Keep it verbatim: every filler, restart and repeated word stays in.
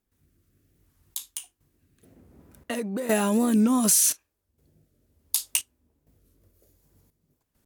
ẹgbẹ́ àwọn nọ́ọ̀sì